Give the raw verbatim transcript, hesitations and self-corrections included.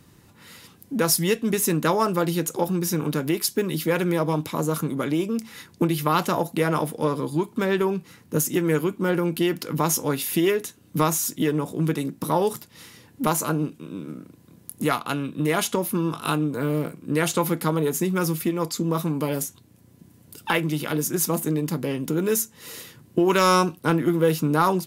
Das wird ein bisschen dauern, weil ich jetzt auch ein bisschen unterwegs bin. Ich werde mir aber ein paar Sachen überlegen und ich warte auch gerne auf eure Rückmeldung, dass ihr mir Rückmeldung gebt, was euch fehlt, was ihr noch unbedingt braucht, was an, ja, an Nährstoffen, an äh, Nährstoffe kann man jetzt nicht mehr so viel noch zumachen, weil das eigentlich alles ist, was in den Tabellen drin ist. Oder an irgendwelchen Nahrungs